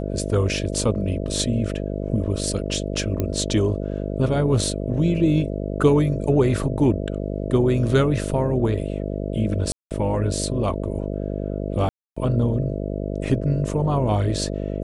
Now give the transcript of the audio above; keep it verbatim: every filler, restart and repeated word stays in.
as though she had suddenly perceived we were such children still, that I was really going away for good, going very far away, even as far as Sulaco, life unknown, hidden from our eyes,